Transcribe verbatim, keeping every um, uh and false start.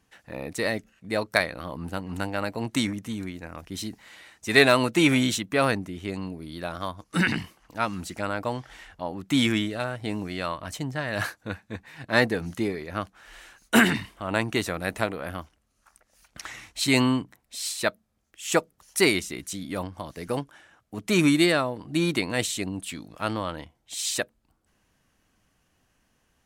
诶，这爱了解啦吼，毋通毋通干那讲智慧智慧啦吼。其实一个人有智慧是表现伫行为啦吼，啊，毋是干那讲哦有智慧啊行为哦啊凊彩啦，安尼就毋对个吼。好，咱继续来读落来吼。先摄取这些之用吼，就是讲有智慧了，你一定爱成就安怎呢？摄